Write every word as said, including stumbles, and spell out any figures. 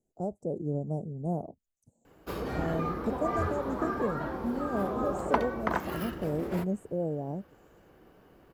update you and let you know. Um, but then that got me thinking, yeah, there's so much soccer in this area.